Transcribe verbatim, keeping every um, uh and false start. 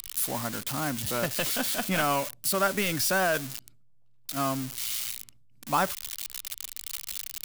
four hundred times. But, you know, so that being said, um, my